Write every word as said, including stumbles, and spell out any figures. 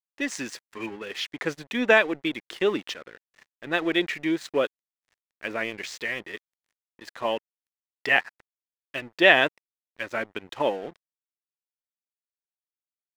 This is foolish, because to do that would be to kill each other, and that would introduce what, as I understand it, is called death. And death, as I've been told,